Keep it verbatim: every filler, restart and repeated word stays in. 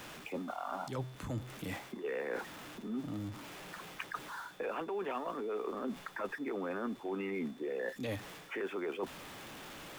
했나. 역풍. 예. 예. 음? 음. 한동훈 장관 같은 경우에는 본인이 이제 네. 계속해서